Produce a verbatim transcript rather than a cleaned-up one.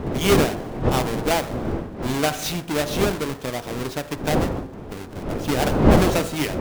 quiera abordar la situación de los trabajadores afectados, denunciar como se hacía